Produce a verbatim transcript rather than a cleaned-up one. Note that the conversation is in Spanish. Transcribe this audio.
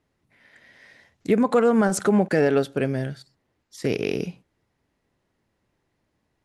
Yo me acuerdo más como que de los primeros. Sí.